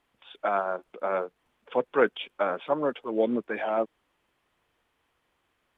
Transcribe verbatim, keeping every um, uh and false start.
uh, uh, footbridge, uh, similar to the one that they have